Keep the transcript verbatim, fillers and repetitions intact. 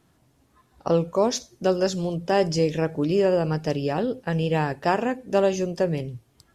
El cost del desmuntatge i recollida de material anirà a càrrec de l'Ajuntament.